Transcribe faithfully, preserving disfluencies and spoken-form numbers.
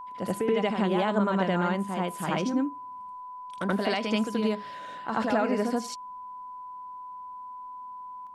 das Bild der Karrieremama der neuen Zeit zeichne. Und vielleicht denkst du dir, ach Claudia, das hört sich